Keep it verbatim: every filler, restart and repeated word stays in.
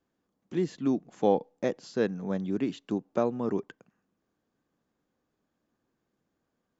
please look for Edson when you reach to Palmer Road